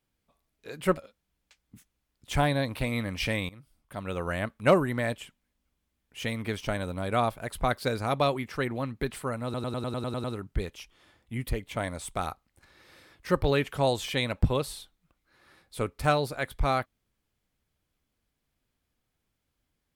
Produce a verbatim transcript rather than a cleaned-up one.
Chyna and Kane and Shane come to the ramp. No rematch. Shane gives Chyna the night off. X-Pac says, how about we trade one bitch for another, another, another, another bitch? You take Chyna's spot. Triple H calls Shane a puss. So tells X-Pac